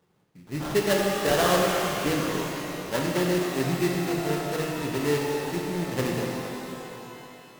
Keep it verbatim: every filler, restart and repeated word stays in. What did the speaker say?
গ্রীষ্মকালীন প্যারাঅলিম্পিক গেমসে লন্ডনের অভিযোজিত স্পোর্টস হলে পৃথিবী ভলিবল।